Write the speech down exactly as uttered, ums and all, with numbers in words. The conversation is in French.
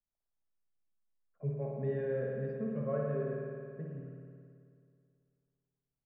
Je comprends. Mais, euh, mais sinon, tu m'as parlé de... Oui, dis-moi.